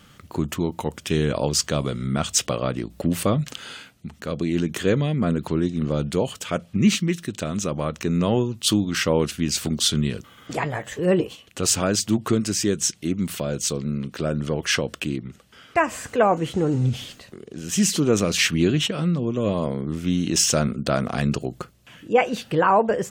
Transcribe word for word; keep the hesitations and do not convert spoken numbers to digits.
Kulturcocktail-Ausgabe im März bei Radio Kufa. Gabriele Krämer, meine Kollegin, war dort, hat nicht mitgetanzt, aber hat genau zugeschaut, wie es funktioniert. Ja, natürlich. Das heißt, du könntest jetzt ebenfalls so einen kleinen Workshop geben. Das glaube ich nun nicht. Siehst du das als schwierig an oder wie ist dein, dein Eindruck? Ja, ich glaube, es